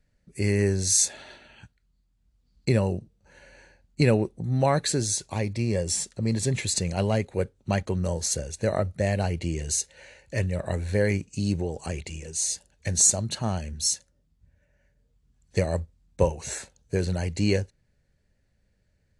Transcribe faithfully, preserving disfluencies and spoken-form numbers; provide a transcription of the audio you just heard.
is, you know, you know, Marx's ideas. I mean, it's interesting. I like what Michael Mills says. There are bad ideas and there are very evil ideas. And sometimes there are both. There's an idea